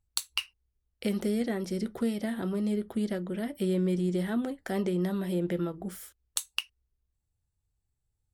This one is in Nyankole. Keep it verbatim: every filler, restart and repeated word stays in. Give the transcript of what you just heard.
Ente y'erangi erikwera hamwe n'erikwiragura eyemereire hamwe kandi eine amahembe magufu.